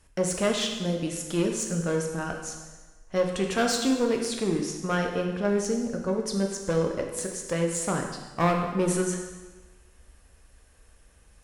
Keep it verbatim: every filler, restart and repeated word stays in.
as cash may be scarce in those parts, have to trust you will excuse my enclosing a goldsmith's bill at six days' sight on Messrs